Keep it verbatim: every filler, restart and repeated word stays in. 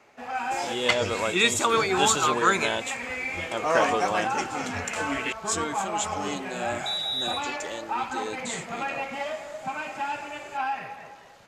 Yeah, but like... You just tell me what you want, I'll bring it. I'm crap with line. So we finished playing uh, Magic and we did, you know...